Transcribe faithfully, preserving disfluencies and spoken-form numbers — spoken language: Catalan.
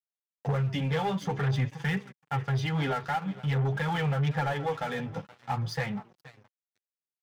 Quan tingueu el sofregit fet, afegiu-hi la carn i aboqueu-hi una mica d'aigua calenta, amb seny.